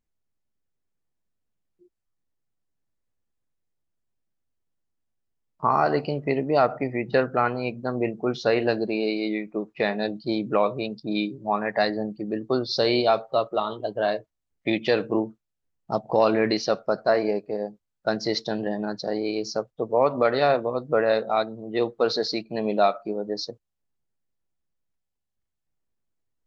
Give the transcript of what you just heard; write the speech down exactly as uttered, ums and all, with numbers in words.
हाँ, लेकिन फिर भी आपकी फ्यूचर प्लानिंग एकदम बिल्कुल सही लग रही है। ये यूट्यूब चैनल की, ब्लॉगिंग की, मोनेटाइजेशन की, बिल्कुल सही आपका प्लान लग रहा है। Future proof. आपको ऑलरेडी सब पता ही है कि कंसिस्टेंट रहना चाहिए। ये सब तो बहुत बढ़िया है, बहुत बढ़िया है। आज मुझे ऊपर से सीखने मिला आपकी वजह से।